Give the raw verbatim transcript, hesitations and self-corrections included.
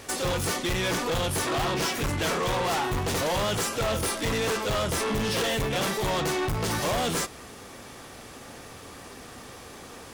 Тос, перевертос, бабушка здорова. Оц, тос, перевертос, кушает компот. Оц.